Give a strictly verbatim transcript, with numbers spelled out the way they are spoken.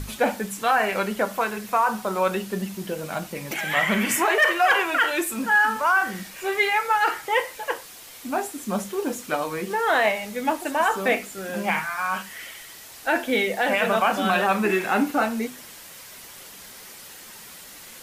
Staffel zwei und ich habe voll den Faden verloren. Ich bin nicht gut darin, Anfänge zu machen. Wie soll ich die Leute begrüßen? Mann! So wie immer. Meistens machst du das, glaube ich. Nein, wir machen es immer abwechselnd. So. Ja. Okay, also hey, aber warte mal, haben wir den Anfang nicht